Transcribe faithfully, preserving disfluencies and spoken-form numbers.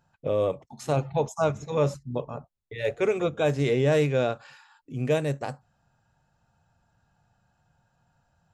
어, 폭삭 폭삭 속았 뭐 아, 예, 그런 것까지 에이아이가 인간의 따